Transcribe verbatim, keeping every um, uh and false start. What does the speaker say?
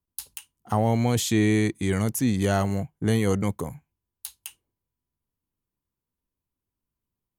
Àwọn ọmọ ṣe ìrántí ìyá wọn lẹ́yìn ọdún kan.